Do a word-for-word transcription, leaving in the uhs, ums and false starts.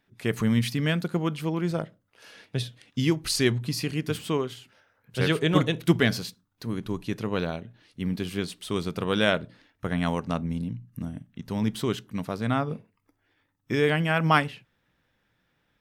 que foi um investimento, acabou de desvalorizar. Mas, e eu percebo que isso irrita as pessoas. Mas eu, eu não, eu... Tu pensas, eu estou aqui a trabalhar, e muitas vezes pessoas a trabalhar para ganhar o ordenado mínimo, não é? E estão ali pessoas que não fazem nada a ganhar mais.